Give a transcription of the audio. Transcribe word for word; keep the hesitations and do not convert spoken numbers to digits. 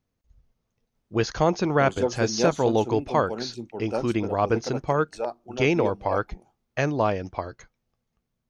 Wisconsin Rapids has several local parks, including Robinson Park, Gaynor Park, and Lyon Park.